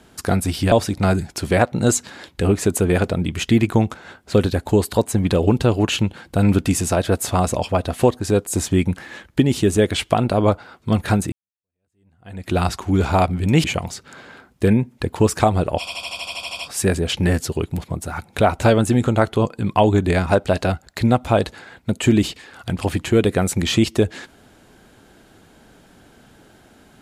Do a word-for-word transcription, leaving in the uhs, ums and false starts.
das Ganze hier auf Signal zu werten ist. Der Rücksetzer wäre dann die Bestätigung. Sollte der Kurs trotzdem wieder runterrutschen, dann wird diese Seitwärtsphase auch weiter fortgesetzt. Deswegen bin ich hier sehr gespannt, aber man kann es eben sehen, eine Glaskugel haben wir nicht Chance. Denn der Kurs kam halt auch sehr, sehr schnell zurück, muss man sagen. Klar, Taiwan Semiconductor im Auge der Halbleiterknappheit, natürlich ein Profiteur der ganzen Geschichte.